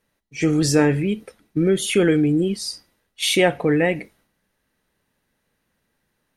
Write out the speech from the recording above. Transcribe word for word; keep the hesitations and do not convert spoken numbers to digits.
Je vous invite, monsieur le ministre, chers collègues